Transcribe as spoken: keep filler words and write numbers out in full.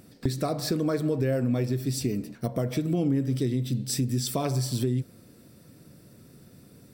o Estado sendo mais moderno, mais eficiente. A partir do momento em que a gente se desfaz desses veículos,